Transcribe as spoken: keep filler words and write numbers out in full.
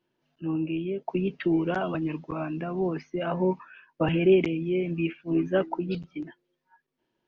nongeye kuyitura Abanyarwanda bose aho baherereye mbifuriza kuyibyina